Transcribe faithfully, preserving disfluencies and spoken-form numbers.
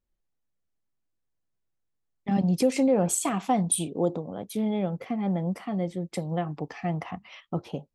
然后你就是那种下饭剧，我懂了，就是那种看他能看的就整两部看看。OK。